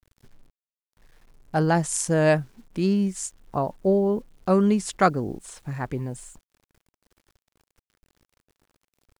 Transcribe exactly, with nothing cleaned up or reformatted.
Alas, sir, these are all only struggles for happiness.